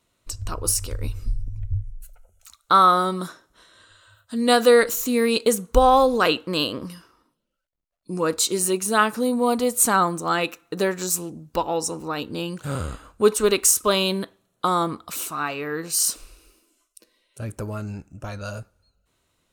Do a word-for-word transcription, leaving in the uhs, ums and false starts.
That was scary. Um, another theory is ball lightning, which is exactly what it sounds like. They're just balls of lightning, which would explain um fires. Like the one by the